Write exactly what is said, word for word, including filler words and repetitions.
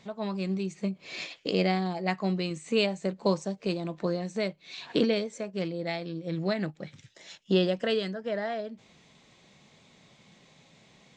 ¿no? Como quien dice, era, la convencía a hacer cosas que ella no podía hacer y le decía que él era el, el bueno, pues. Y ella creyendo que era él.